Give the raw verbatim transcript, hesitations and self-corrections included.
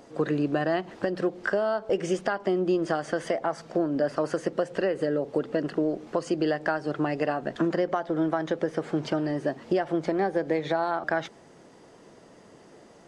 locuri libere, pentru că exista tendința să se ascundă sau să se păstreze locuri pentru posibile cazuri mai grave. În trei patru luni va începe să funcționeze. Ea funcționează deja ca și